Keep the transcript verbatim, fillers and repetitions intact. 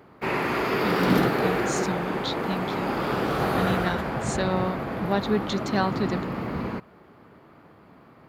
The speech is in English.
Thanks so much. Thank you, Anina. So, what would you tell to the